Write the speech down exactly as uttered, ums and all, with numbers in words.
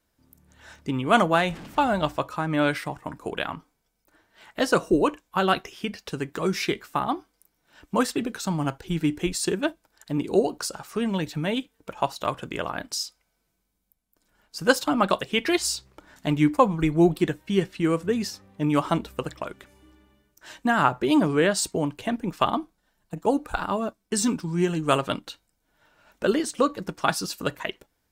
Then you run away, firing off a Chimera shot on cooldown. As a horde, I like to head to the Goshek farm, mostly because I'm on a PvP server and the orcs are friendly to me but hostile to the Alliance. So this time I got the headdress, and you probably will get a fair few of these in your hunt for the cloak. Now, being a rare spawn camping farm, a gold per hour isn't really relevant. But let's look at the prices for the cape,